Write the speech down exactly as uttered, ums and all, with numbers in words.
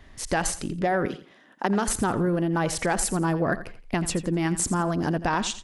It's dusty, very. I must not ruin a nice dress when I work, answered the man, smiling unabashed.